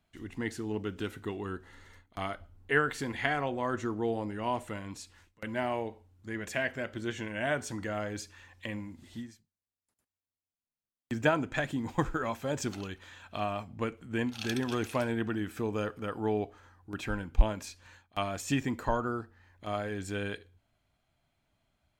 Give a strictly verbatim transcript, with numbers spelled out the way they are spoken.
which makes it a little bit difficult where uh, Erickson had a larger role on the offense, but now they've attacked that position and added some guys, and he's he's down the pecking order offensively. Uh, but then they didn't really find anybody to fill that, that role returning punts. Uh, Cethan Carter uh, is a